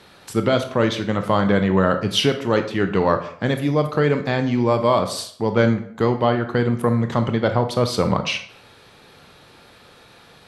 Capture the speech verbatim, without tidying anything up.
It's the best price you're going to find anywhere. It's shipped right to your door. And if you love Kratom and you love us, well then go buy your Kratom from the company that helps us so much.